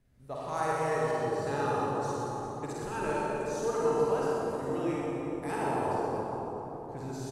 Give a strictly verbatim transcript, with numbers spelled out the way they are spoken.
the high edge of the sound. It's kind of, it's sort of unpleasant if you really analyze it, because it's